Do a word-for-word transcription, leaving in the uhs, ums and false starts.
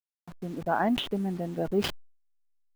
den übereinstimmenden Berichten